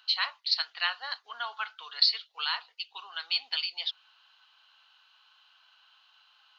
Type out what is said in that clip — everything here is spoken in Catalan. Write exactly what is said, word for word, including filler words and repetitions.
Xat centrada, una obertura circular i coronament de línies.